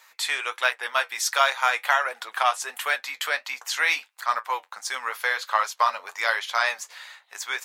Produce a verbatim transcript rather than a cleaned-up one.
two look like they might be sky-high car rental costs in twenty twenty-three. Conor Pope, Consumer Affairs correspondent with the Irish Times, is with